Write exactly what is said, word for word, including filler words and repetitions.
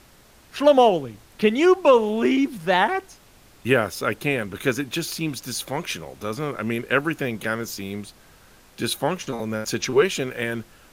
Flamoli. Can you believe that? Yes, I can, because it just seems dysfunctional, doesn't it? I mean, everything kind of seems dysfunctional in that situation, and